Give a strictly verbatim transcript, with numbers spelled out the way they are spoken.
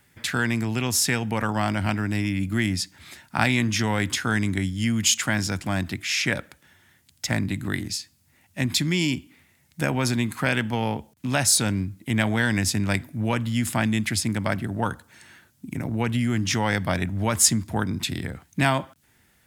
turning a little sailboat around one hundred eighty degrees. I enjoy turning a huge transatlantic ship ten degrees. And to me, that was an incredible lesson in awareness in like, what do you find interesting about your work? You know, what do you enjoy about it? What's important to you? Now,